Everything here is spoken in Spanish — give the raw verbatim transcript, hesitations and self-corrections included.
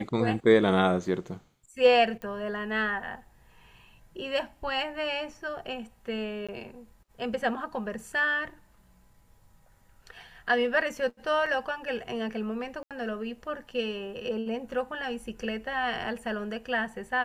Con Pues gente de la nada, ¿cierto? cierto, de la nada. Y después de eso, este, empezamos a conversar. A mí me pareció todo loco en aquel, en aquel momento cuando lo vi porque él entró con la bicicleta al salón de clases,